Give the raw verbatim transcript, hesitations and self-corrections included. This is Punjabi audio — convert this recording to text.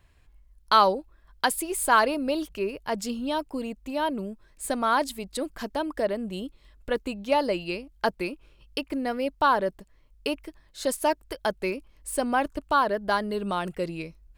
ਆਓ, ਅਸੀਂ ਸਾਰੇ ਮਿਲ ਕੇ ਅਜਿਹੀਆਂ ਕੁਰੀਤੀਆਂ ਨੂੰ ਸਮਾਜ ਵਿੱਚੋਂ ਖ਼ਤਮ ਕਰਨ ਦੀ ਪ੍ਰਤਿੱਗਿਆ ਲਈਏ ਅਤੇ ਇੱਕ ਨਵੇਂ ਭਾਰਤ, ਇੱਕ ਸਸ਼ਕਤ ਅਤੇ ਸਮਰੱਥ ਭਾਰਤ ਦਾ ਨਿਰਮਾਣ ਕਰੀਏ।